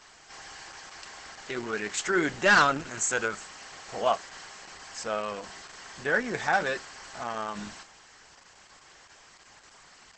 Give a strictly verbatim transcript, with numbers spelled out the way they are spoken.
it would extrude down instead of pull up. So there you have it. Um,